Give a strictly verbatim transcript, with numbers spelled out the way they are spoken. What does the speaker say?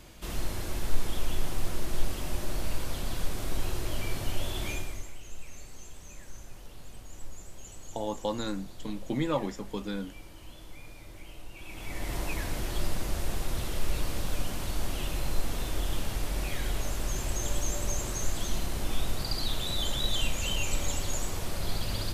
어, 너는 좀 고민하고 있었거든.